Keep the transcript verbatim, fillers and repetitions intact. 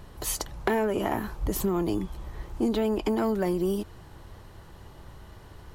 Just earlier this morning, injuring an old lady